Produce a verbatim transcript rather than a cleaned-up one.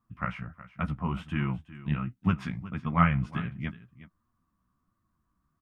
pressure, as opposed to, you know, blitzing like the Lions did.